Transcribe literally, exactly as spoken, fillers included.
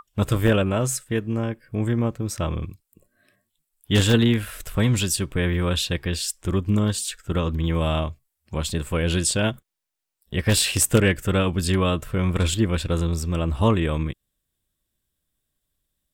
no to wiele nazw, jednak mówimy o tym samym. Jeżeli w twoim życiu pojawiła się jakaś trudność, która odmieniła właśnie twoje życie, jakaś historia, która obudziła twoją wrażliwość razem z melancholią,